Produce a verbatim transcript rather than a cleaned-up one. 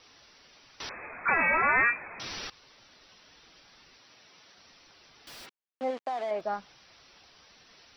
मिलता रहेगा।